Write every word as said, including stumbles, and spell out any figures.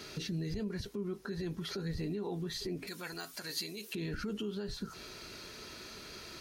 Ҫыннисем республикӑсем пуҫлӑхӗсене областьсен губернаторӗсене килӗшӳ тусаҫҫӗ.